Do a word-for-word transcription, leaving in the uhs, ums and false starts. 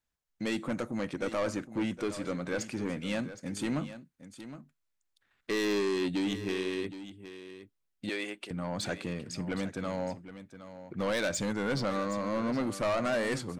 me di cuenta como de que trataba circuitos y las materias que se venían encima. Eh, yo dije, yo dije que no, o sea, que simplemente no, no era, ¿sí me entiendes? O sea, no, no, no me gustaba nada de eso.